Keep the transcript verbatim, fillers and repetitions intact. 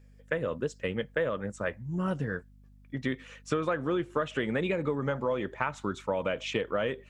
failed. This payment failed. And it's like, mother, dude. So it was like really frustrating. And then you got to go remember all your passwords for all that shit, right?